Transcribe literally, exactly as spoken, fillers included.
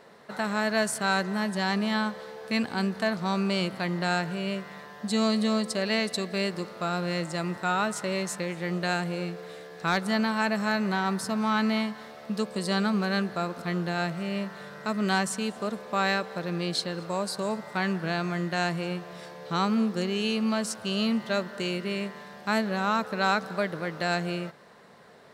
तहारा साध न जानिया तिन अंतर होम में कंडा है। जो जो चले चुपे दुख पावे जमकाल से सिर डंडा है। हर जन हर हर नाम समाने दुख जन्म मरण पव खंडा है। अविनाशी पुरख पाया परमेश्वर बहु शोभ खंड ब्रह्मंडा है। हम गरीब मस्कीन प्रभ तेरे हर राख राख बड़ बड्डा है।